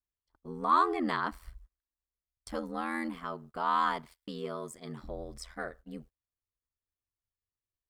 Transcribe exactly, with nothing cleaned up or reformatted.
long enough to learn how God feels and holds hurt. You